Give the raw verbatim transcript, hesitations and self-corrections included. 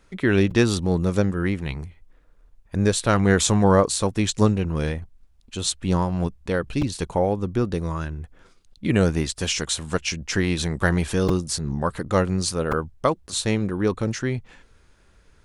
particularly dismal November evening, and this time we are somewhere out southeast London way, just beyond what they are pleased to call the building line. You know, these districts of wretched trees and grimy fields and market gardens that are about the same to real country.